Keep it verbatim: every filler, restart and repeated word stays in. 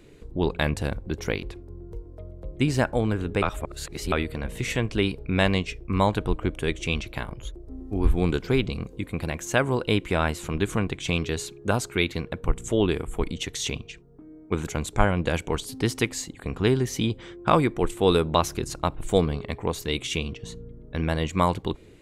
will enter the trade. These are only the basics to see how you can efficiently manage multiple crypto exchange accounts. With Wunder Trading, you can connect several A P Is from different exchanges, thus creating a portfolio for each exchange. With the transparent dashboard statistics, you can clearly see how your portfolio baskets are performing across the exchanges and manage multiple